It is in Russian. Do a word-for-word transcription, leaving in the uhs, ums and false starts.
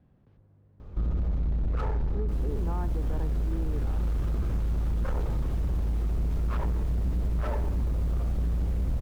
Включи Надя Дорофеева.